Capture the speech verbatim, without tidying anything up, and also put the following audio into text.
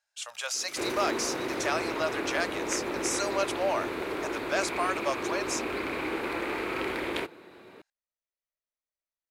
From just sixty bucks, Italian leather jackets, and so much more. And the best part about Quince...